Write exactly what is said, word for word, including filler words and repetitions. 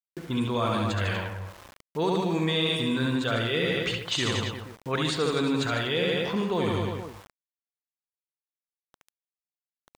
인도하는 자요, 어두움에 있는 자의 빛이요, 어리석은 자의 훈도요.